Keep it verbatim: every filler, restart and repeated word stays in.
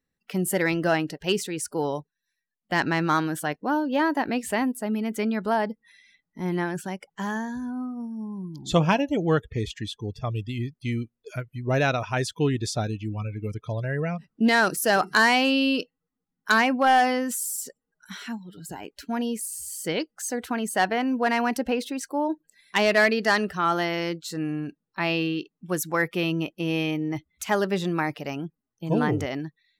considering going to pastry school, that my mom was like, well, yeah, that makes sense. I mean, it's in your blood. And I was like, oh. So how did it work, pastry school? Tell me, do you, do you, uh, you right out of high school, you decided you wanted to go the culinary route? No. So I, I was, how old was I? twenty-six or twenty-seven when I went to pastry school. I had already done college and I was working in television marketing in oh. London.